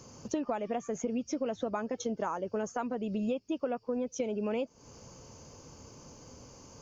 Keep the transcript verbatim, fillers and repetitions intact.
il quale presta il servizio con la sua banca centrale, con la stampa dei biglietti e con la coniazione di monete